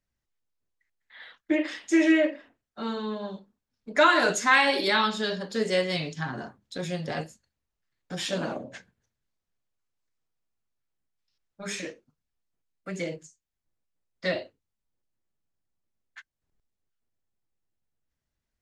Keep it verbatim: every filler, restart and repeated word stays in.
不是，就是，嗯，你刚刚有猜一样是最接近于他的，就是你在，不是的，不是，不接近，对，